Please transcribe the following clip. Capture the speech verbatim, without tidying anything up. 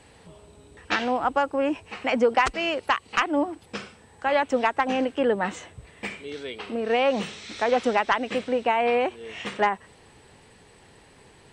Anu apa kuwi nek jongkati tak anu kaya jongkatan ngene iki lho Mas. Miring. Miring. Kaya jongkatan iki pli kae. Lah